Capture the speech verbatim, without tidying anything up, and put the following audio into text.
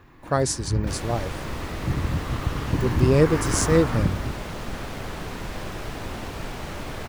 crisis in his life would be able to save him